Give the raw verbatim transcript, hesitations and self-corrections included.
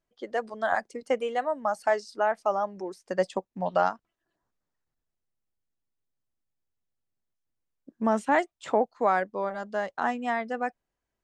ki de bunlar aktivite değil ama masajlar falan bu sitede çok moda. Masaj çok var bu arada. Aynı yerde bak